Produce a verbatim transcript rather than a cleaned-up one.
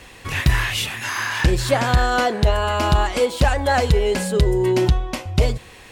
Ishana, Ishana Yesu.